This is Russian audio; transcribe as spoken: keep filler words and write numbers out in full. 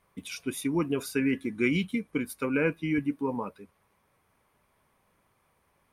что сегодня в Совете Гаити представляют ее дипломаты.